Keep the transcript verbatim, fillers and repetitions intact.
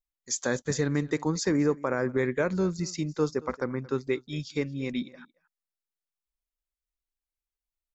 Está especialmente concebido para albergar los distintos departamentos de ingeniería.